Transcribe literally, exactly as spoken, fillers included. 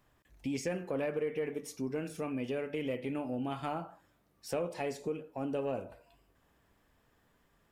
Thiessen collaborated with students from majority Latino Omaha South High School on the work.